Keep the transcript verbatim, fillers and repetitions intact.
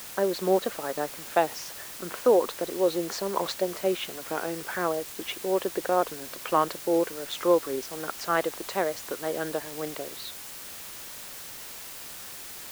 I was mortified, I confess, and thought that it was in some ostentation of her own powers that she ordered the gardener to plant a border of strawberries on that side of the terrace that lay under her windows.